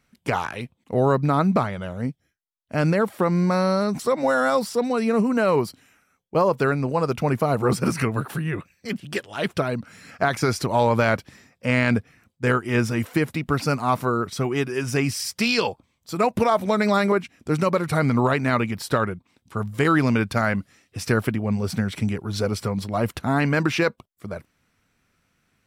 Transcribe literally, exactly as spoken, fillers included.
guy or a non-binary, and they're from uh, somewhere else, somewhere, you know, who knows? Well, if they're in the one of the twenty-five, Rosetta's going to work for you. And you get lifetime access to all of that. And there is a fifty percent offer, so it is a steal. So don't put off learning language. There's no better time than right now to get started. For a very limited time, Hysteria fifty-one listeners can get Rosetta Stone's lifetime membership for that